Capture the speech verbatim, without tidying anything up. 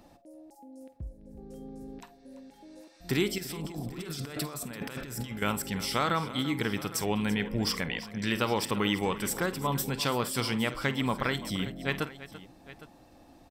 Третий сундук будет ждать вас на этапе с гигантским шаром и гравитационными пушками. Для того, чтобы его отыскать, вам сначала все же необходимо пройти этот